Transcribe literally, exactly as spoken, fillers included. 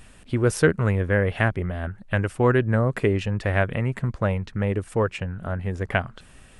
He was certainly a very happy man, and afforded no occasion to have any complaint made of fortune on his account.